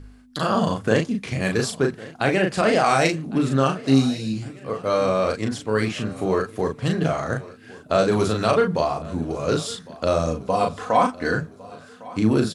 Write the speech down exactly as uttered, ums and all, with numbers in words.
Oh, thank you, Candace. But I got to tell you, I was not the uh, inspiration for for Pindar. Uh, there was another Bob who was uh, Bob Proctor. He was